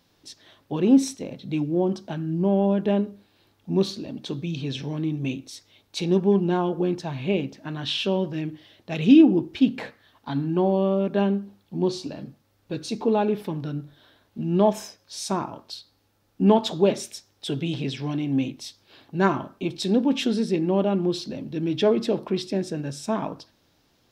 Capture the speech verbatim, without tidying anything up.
But instead, they want a northern Muslim to be his running mate. Tinubu now went ahead and assured them that he will pick a northern Muslim, particularly from the north-south, northwest, to be his running mate. Now, if Tinubu chooses a northern Muslim, the majority of Christians in the south